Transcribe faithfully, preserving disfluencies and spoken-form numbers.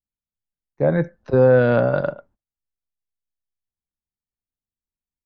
كانت آه،